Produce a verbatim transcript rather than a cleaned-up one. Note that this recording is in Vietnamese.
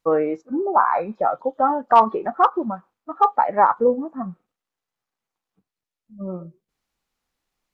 Rồi súng lại chợ khúc đó con chị nó khóc luôn mà, nó khóc tại rạp luôn á Thành. Ừ.